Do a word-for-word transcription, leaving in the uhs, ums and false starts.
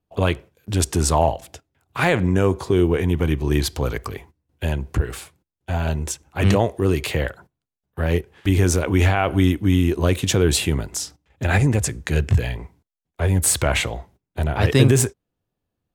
like just dissolved. I have no clue what anybody believes politically and proof. And I mm. don't really care, right? Because we have, we, we like each other as humans. And I think that's a good thing. I think it's special. And I, I think and this,